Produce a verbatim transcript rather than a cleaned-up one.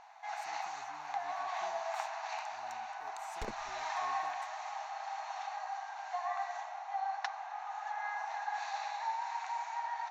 sometimes you have with your kids. Um, at some point, they've got